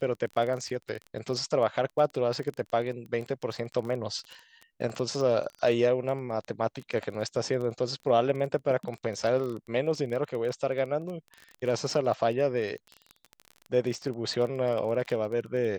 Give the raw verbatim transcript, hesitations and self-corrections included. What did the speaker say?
pero te pagan siete. Entonces trabajar cuatro hace que te paguen veinte por ciento menos. Entonces ah, ahí hay una matemática que no está haciendo. Entonces probablemente para compensar el menos dinero que voy a estar ganando, gracias a la falla de, de distribución ah, ahora que va a haber de,